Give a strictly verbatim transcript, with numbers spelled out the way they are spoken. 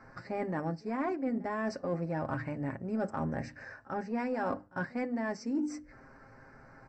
agenda, want jij bent baas over jouw agenda, niemand anders. Als jij jouw agenda ziet,